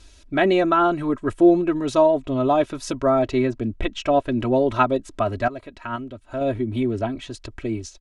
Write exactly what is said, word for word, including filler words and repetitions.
Many a man who had reformed and resolved on a life of sobriety has been pitched off into old habits by the delicate hand of her whom he was anxious to please.